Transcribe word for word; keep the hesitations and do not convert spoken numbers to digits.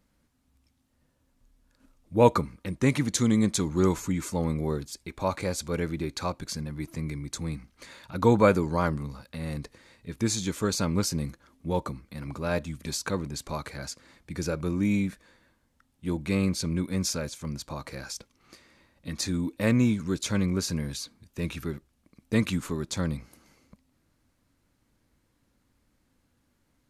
Welcome, and thank you for tuning into Real Free Flowing Words, a podcast about everyday topics and everything in between. I go by the Rhyme Ruler, and if this is your first time listening, welcome, and I'm glad you've discovered this podcast because I believe you'll gain some new insights from this podcast. And to any returning listeners, thank you for thank you for returning.